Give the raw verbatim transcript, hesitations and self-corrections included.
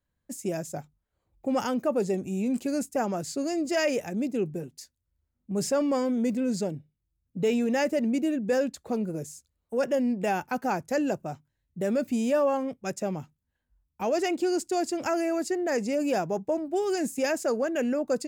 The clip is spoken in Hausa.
siyasa, kuma an kafa jam'iyyun Kirista masu rinjaye a Middle Belt, musamman Middle Zone da United Middle Belt Congress, waɗanda aka tallafa da mafi yawan ɓatama. A wajen Kiristocin Arewacin Najeriya, babban burin siyasar wannan lokacin